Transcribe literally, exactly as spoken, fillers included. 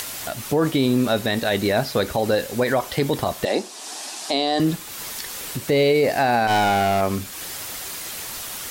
board game event idea, so I called it White Rock Tabletop Day. And they um,